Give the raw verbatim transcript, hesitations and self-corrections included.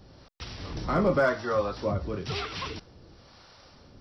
I'm a bad girl, that's why I put it.